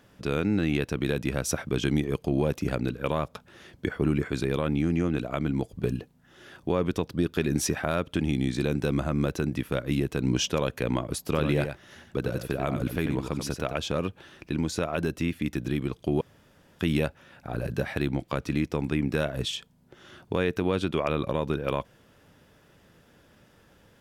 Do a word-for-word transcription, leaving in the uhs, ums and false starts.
نية بلادها سحب جميع قواتها من العراق بحلول حزيران يونيو من العام المقبل. وبتطبيق الانسحاب تنهي نيوزيلندا مهمة دفاعية مشتركة مع أستراليا بدأت في العام ألفين وخمسة عشر للمساعدة في تدريب القوات العراقية على دحر مقاتلي تنظيم داعش. ويتواجد على الأراضي العراقية